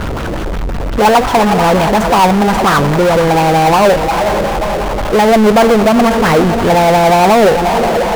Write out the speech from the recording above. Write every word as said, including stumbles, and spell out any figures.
แล้วละครของเราเนี่ยก็ซ้อมมาสามเดือนแล้วแล้วแล้ววันนี้บอลลูนก็มาขายอีกแล้วแล้ว